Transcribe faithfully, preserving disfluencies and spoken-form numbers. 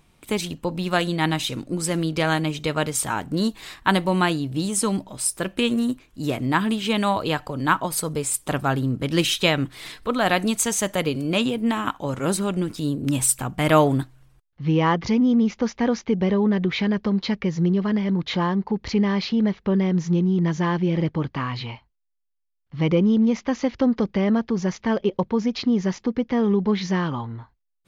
kteří pobývají na našem území déle než devadesát dní anebo mají vízum o strpění, je nahlíženo jako na osoby s trvalým bydlištěm. Podle radnice se tedy nejedná o rozhodnutí města Beroun. Vyjádření místostarosty Berouna Dušana Tomča ke zmiňovanému článku přinášíme v plném znění na závěr reportáže. Vedení města se v tomto tématu zastal i opoziční zastupitel Luboš Zálom.